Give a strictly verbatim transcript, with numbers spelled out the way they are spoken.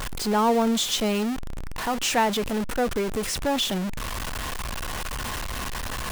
to gnaw one's chain. How tragic and appropriate the expression.